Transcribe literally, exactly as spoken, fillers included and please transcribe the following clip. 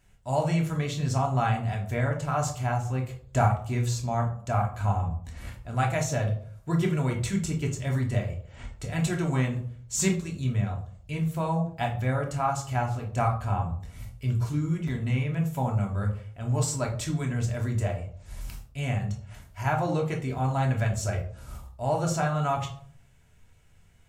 All the information is online at veritas catholic dot givesmart dot com. And like I said, we're giving away two tickets every day. To enter to win, simply email info at veritas catholic dot com. Include your name and phone number, and we'll select two winners every day. And have a look at the online event site. All the silent auction